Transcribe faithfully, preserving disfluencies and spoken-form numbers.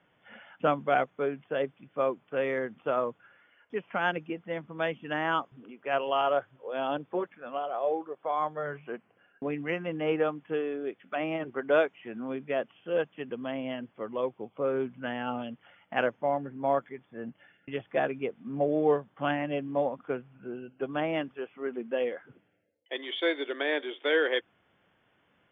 some of our food safety folks there. And so just trying to get the information out. You've got a lot of, well, unfortunately, a lot of older farmers that we really need them to expand production. We've got such a demand for local foods now and at our farmers markets, and you just got to get more planted, more, because the demand's just really there. And you say the demand is there. Have